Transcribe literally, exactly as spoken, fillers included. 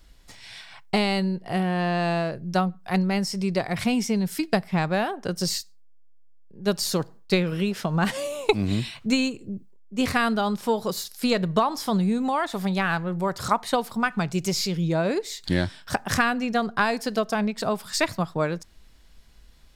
En, uh, dan, en mensen die er geen zin in feedback hebben, dat is, dat is een soort theorie van mij, mm-hmm. die, die gaan dan volgens via de band van de humor, zo van ja, er wordt grapjes over gemaakt, maar dit is serieus, yeah. Ga, gaan die dan uiten dat daar niks over gezegd mag worden.